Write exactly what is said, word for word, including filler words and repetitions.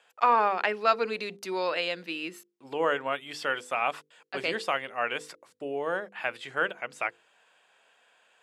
Oh, I love when we do dual A M Vs. Lauren, why don't you start us off with okay. your song and artist for Haven't You Heard? I'm Saki.